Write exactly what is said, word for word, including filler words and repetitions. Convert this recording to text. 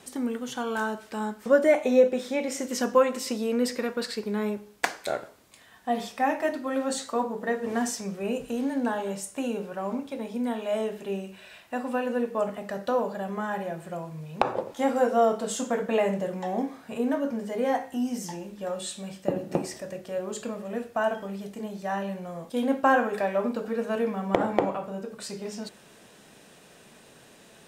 με λίγο σαλάτα. Οπότε η επιχείρηση της απόλυτης υγιεινής κρέπας ξεκινάει τώρα. Αρχικά κάτι πολύ βασικό που πρέπει να συμβεί είναι να αλεστεί η βρώμη και να γίνει αλεύρι. Έχω βάλει εδώ λοιπόν εκατό γραμμάρια βρώμη και έχω εδώ το super blender μου. Είναι από την εταιρεία Easy, για όσους με έχετε ρωτήσει κατά καιρούς, και με βολεύει πάρα πολύ γιατί είναι γυάλινο και είναι πάρα πολύ καλό. Μου το πήρε δώρο η μαμά μου από τότε που ξεκίνησα.